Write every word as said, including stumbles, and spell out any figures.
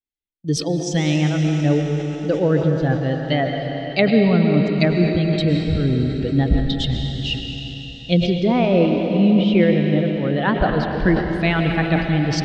this old saying, I don't even know the origins of it, that everyone wants everything to improve but nothing to change. And today, you shared a metaphor that I thought was pretty profound. In fact, I plan to